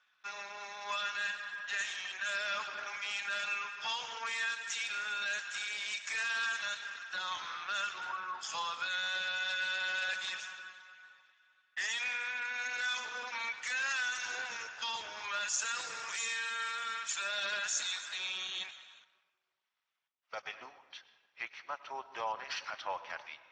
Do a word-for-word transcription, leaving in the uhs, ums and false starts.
ونجيناه من القرية التي كانت تعمل الخبائث إنهم كانوا قوم سوء فاسقين. و به لوط حکمت و دانش عطا کردیم